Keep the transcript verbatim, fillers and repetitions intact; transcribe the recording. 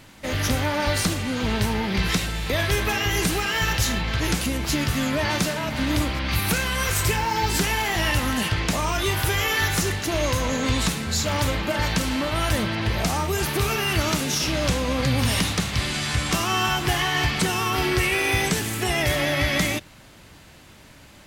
Across the room, everybody's watching, they can't take their eyes off you. First calls in, all your fancy clothes, it's all about the money, you're always putting on a show. All that don't mean a thing.